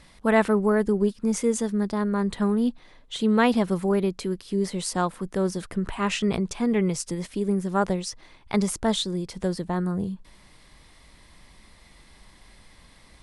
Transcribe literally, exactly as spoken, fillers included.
Whatever were the weaknesses of Madame Montoni, she might have avoided to accuse herself with those of compassion and tenderness to the feelings of others, and especially to those of Emily.